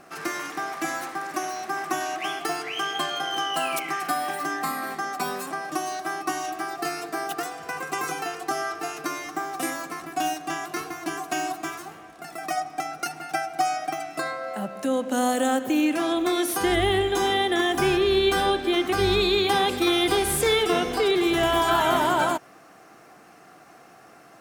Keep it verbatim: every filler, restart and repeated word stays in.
Απ' το παράθυρο μου στέλνω ένα-δύο και τρία και τέσσερα φιλιά.